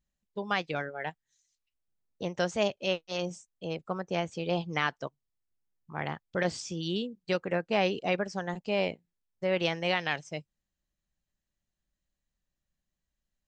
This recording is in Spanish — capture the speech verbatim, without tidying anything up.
tu mayor, ¿verdad? Y entonces e- es, eh, ¿cómo te iba a decir? Es nato, ¿verdad? Pero sí, yo creo que hay, hay personas que deberían de ganarse.